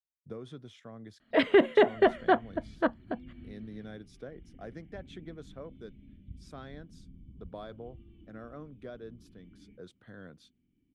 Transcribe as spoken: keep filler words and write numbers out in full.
Those are the strongest strongest families in the United States. I think that should give us hope that science, the Bible, and our own gut instincts as parents